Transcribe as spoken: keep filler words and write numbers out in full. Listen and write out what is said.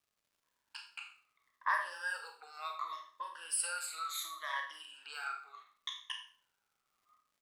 A ga-enwe okpomọkụ oge Celsius ga-adị iri abụọ.